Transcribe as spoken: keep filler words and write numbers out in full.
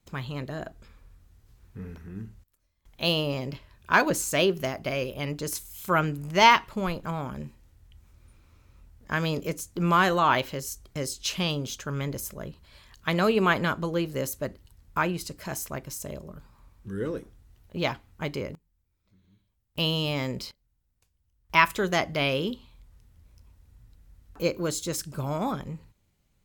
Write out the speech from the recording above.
my hand up. Mm-hmm. And I was saved that day. And just from that point on, I mean, it's my life has, has changed tremendously. I know you might not believe this, but I used to cuss like a sailor. Really? Yeah, I did. And after that day, it was just gone.